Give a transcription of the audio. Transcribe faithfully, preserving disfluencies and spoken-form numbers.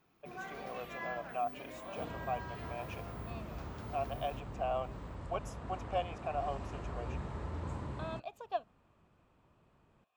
Studio lives in an obnoxious, gentrified McMansion mm. on the edge of town. What's what's Penny's kind of home situation? Um, it's like a